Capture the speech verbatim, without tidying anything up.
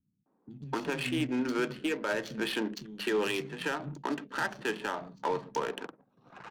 Unterschieden wird hierbei zwischen theoretischer und praktischer Ausbeute.